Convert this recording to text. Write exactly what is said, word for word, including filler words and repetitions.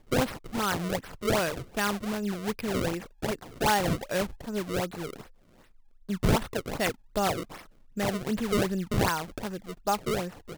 First time an explorer found among the wickerries outside of earth-covered lodges, and plastic-shaped boats made of interwoven boughs covered with buffalo skins.